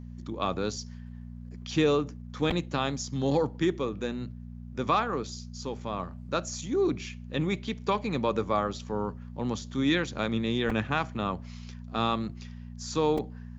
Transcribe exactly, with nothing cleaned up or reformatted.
to others killed twenty times more people than the virus so far. That's huge. And we keep talking about the virus for almost two years. I mean, a year and a half now. Um, so